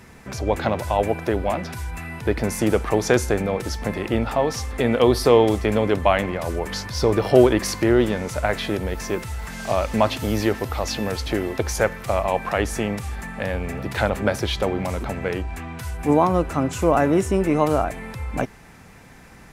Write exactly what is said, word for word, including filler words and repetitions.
So what kind of artwork they want. They can see the process, they know it's printed in-house, and also they know they're buying the artworks. So the whole experience actually makes it uh, much easier for customers to accept uh, our pricing and the kind of message that we want to convey. We want to control everything because I